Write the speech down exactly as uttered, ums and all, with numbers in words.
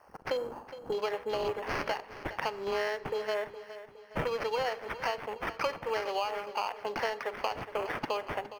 who would have made a step to come nearer to her. He was aware of his presence, pushed away the watering pot and turned her flushed face towards him.